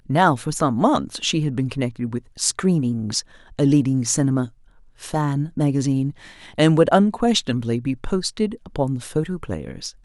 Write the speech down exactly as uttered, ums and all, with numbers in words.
Now, for some months, she had been connected with Screenings, a leading cinema fan magazine, and would unquestionably be posted upon the photo players.